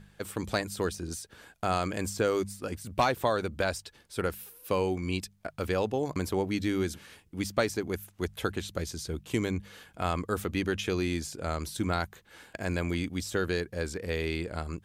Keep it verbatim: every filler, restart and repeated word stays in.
from plant sources. Um, and so it's like by far the best sort of faux meat available. And so what we do is we spice it with, with Turkish spices, so cumin, um, Urfa Biber chilies, um, sumac, and then we, we serve it as a um,